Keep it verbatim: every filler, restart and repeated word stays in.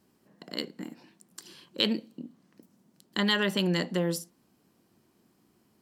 and another thing that there's